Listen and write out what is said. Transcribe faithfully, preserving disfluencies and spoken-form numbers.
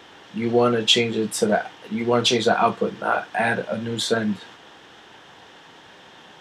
you want to change it to that. You want to change the output, not add a new send.